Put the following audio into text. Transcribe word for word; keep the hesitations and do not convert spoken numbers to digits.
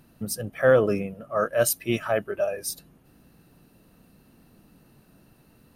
in parylene are sp hybridized.